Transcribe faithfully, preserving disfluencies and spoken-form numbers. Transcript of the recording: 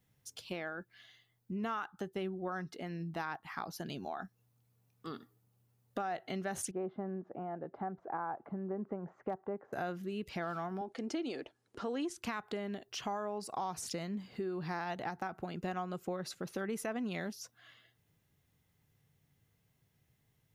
care, not that they weren't in that house anymore. Mm. But investigations and attempts at convincing skeptics of the paranormal continued. Police Captain Charles Austin, who had at that point been on the force for thirty-seven years,